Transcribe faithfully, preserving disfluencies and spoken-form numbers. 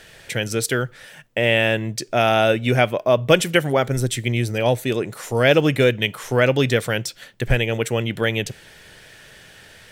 transistor, and uh, you have a bunch of different weapons that you can use, and they all feel incredibly good and incredibly different depending on which one you bring into.